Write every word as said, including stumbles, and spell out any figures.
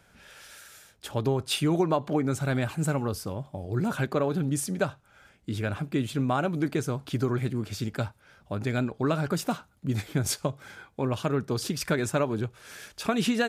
저도 지옥을 맛보고 있는 사람의 한 사람으로서 올라갈 거라고 저는 믿습니다. 이 시간 함께해 주시는 많은 분들께서 기도를 해주고 계시니까 언젠간 올라갈 것이다 믿으면서 오늘 하루를 또 씩씩하게 살아보죠. 천희시장